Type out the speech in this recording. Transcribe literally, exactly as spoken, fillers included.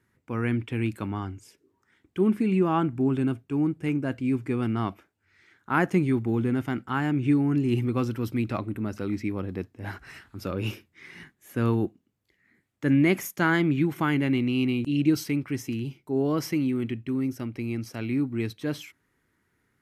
Peremptory commands. Don't feel you aren't bold enough. Don't think that you've given up. I think you're bold enough, and I am you only because it was me talking to myself. You see what I did there? I'm sorry. So, the next time you find an inane idiosyncrasy coercing you into doing something insalubrious, just